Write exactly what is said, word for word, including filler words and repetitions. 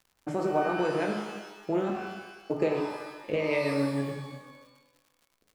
Alfonso Cuarón puede ser. Uno. Ok. Eh,